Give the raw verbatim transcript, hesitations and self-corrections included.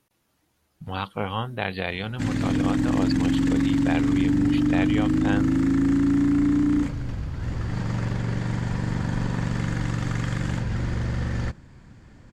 محققان در جریان مطالعات آزمایشگاهی بر روی موش دریافتند